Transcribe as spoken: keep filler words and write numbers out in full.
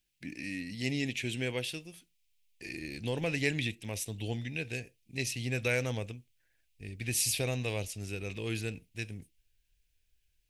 Bir- e, Yeni yeni çözmeye başladık. E, Normalde gelmeyecektim aslında doğum gününe de. Neyse yine dayanamadım. E, Bir de siz falan da varsınız herhalde. O yüzden dedim